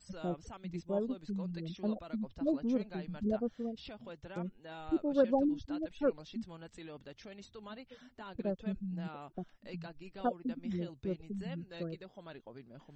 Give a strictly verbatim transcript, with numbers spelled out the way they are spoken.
სამიტის მოხლობის კონტექსტში ვლაპარაკობთ ახლა ჩვენ გაიმართა შეხვედრა შეერთებულ შტატებში, რომელშიც მონაწილეობდა ჩვენი სტუმარი და აგრეთვე ეკა გიგაური და მიხეილ ბენიძე. კიდევ ხომ არ იყო ვინმე ხომ